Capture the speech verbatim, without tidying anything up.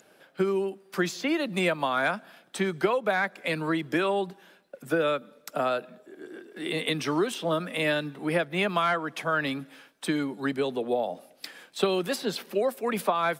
who preceded Nehemiah to go back and rebuild the uh, in Jerusalem, and we have Nehemiah returning to rebuild the wall. So this is four forty-five